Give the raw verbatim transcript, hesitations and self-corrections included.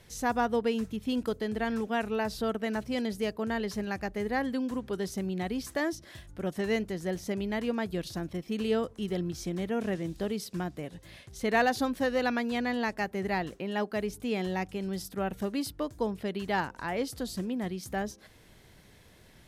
Sábado veinticinco tendrán lugar las ordenaciones diaconales en la catedral de un grupo de seminaristas procedentes del Seminario Mayor San Cecilio y del Misionero Redentoris Mater. Será a las once de la mañana en la catedral, en la Eucaristía, en la que nuestro arzobispo conferirá a estos seminaristas